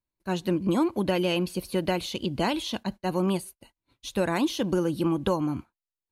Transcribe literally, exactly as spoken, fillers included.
Каждым днем удаляемся все дальше и дальше от того места, что раньше было ему домом.